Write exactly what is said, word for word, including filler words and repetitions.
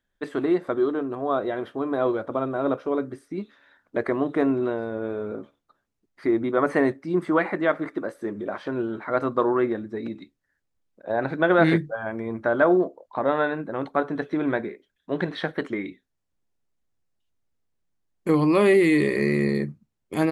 بيدرسوا ليه، فبيقولوا ان هو يعني مش مهم قوي، باعتبار ان اغلب شغلك بالسي. لكن ممكن آه، في بيبقى مثلا التيم في واحد يعرف يكتب اسمبل عشان الحاجات الضروريه اللي زي دي. آه، انا في دماغي بقى فكره، امم يعني انت لو قررنا ان انت لو انت قررت انت تسيب المجال، ممكن تشفت ليه؟ والله،